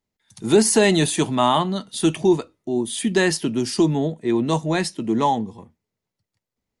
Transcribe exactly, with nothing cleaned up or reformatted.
Vessaigne-sur-Marne se trouve au sud-est de Chaumont et au nord-ouest de Langres.